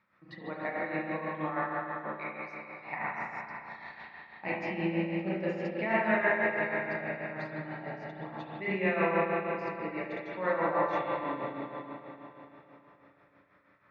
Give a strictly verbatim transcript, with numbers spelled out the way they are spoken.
to whatever you bookmarked for years past. I T put this together if you're the type of person that likes to watch a video, use a video tutorial while shooting a movie.